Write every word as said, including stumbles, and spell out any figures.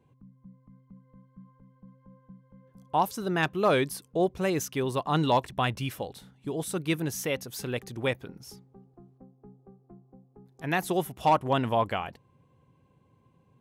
After the map loads, all player skills are unlocked by default. You're also given a set of selected weapons. And that's all for part one of our guide.